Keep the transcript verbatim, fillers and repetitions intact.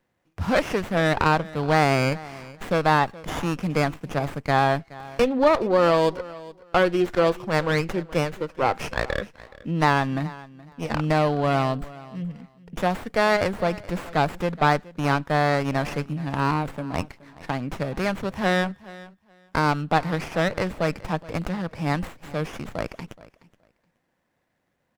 pushes her out of the way so that she can dance with Jessica. In what world are these girls clamoring to dance with Rob Schneider? None. Yeah. No world. Mm-hmm. Jessica is, like, disgusted by Bianca, you know, shaking her ass and, like, trying to dance with her. Um, but her shirt is, like, tucked into her pants, so she's like, I,